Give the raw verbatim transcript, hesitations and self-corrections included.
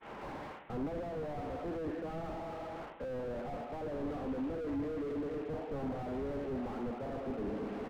annaga waa sidaysaa aqbalayno ama marayno inay qofka Soomaaliyeed uu macno daro ku dhigo